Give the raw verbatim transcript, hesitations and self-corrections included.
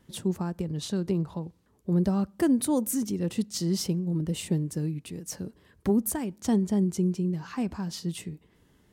出发点的设定后，我们都要更做自己的去执行我们的选择与决策，不再战战兢兢的害怕失去，